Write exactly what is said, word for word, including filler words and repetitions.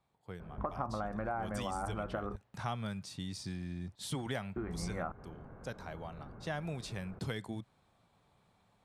会蛮霸气的。他们来没ได้我自己是这么觉得。他们其实数量不是很多，在台湾啦，现在目前推估